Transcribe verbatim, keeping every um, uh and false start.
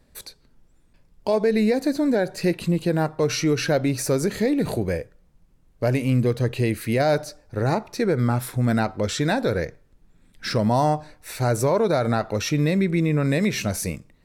قابلیتتون در تکنیک نقاشی و شبیه سازی خیلی خوبه، ولی این دوتا کیفیت ربطی به مفهوم نقاشی نداره. شما فضا رو در نقاشی نمیبینین و نمیشناسین،